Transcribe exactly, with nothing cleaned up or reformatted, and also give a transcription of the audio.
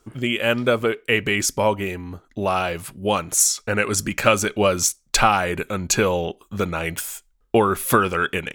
the end of a, a baseball game live once, and it was because it was tied until the ninth or further inning.